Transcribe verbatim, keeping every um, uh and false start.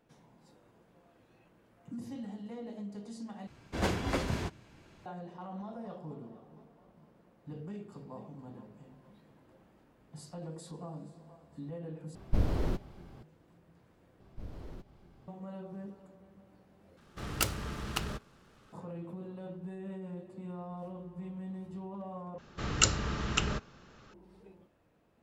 مثل هالليلة أنت تسمع الحرم ماذا يقولون؟ لبيك اللهم لبيك. أسألك سؤال، الليلة الحسين اللهم لبيك، أخرى يقول لبيك يا ربي من جوار